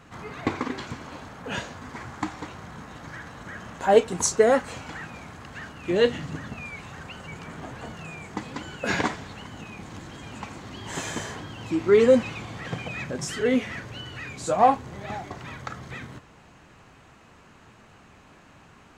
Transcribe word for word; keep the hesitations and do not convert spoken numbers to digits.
Pike and stack. Good. Keep breathing. That's three. Saw.